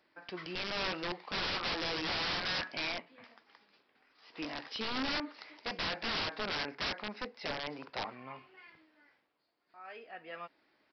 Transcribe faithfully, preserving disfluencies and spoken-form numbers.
Lattughino, rucola, valeriana e spinaccino, e dal lato un'altra confezione di tonno. Poi abbiamo